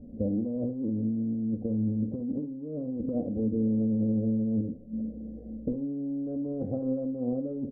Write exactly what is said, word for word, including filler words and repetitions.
تالله إن كنتم إياه تعبدون إنما حرم عليكم